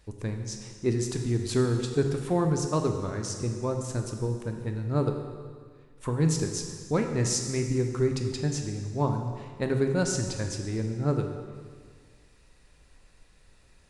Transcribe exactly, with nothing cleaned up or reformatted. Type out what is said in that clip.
things, it is to be observed that the form is otherwise in one sensible than in another. For instance, whiteness may be of great intensity in one, and of a less intensity in another.